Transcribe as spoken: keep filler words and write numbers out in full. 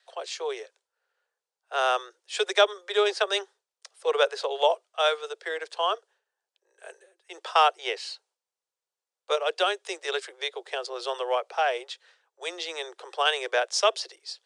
quite sure yet. Um, should the government be doing something? I've thought about this a lot over the period of time. In part, yes. But I don't think the Electric Vehicle Council is on the right page, whinging and complaining about subsidies.